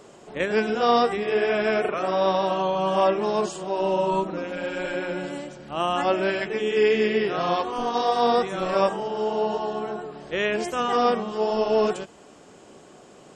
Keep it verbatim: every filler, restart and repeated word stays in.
En la tierra a los hombres, alegría, paz y amor, esta noche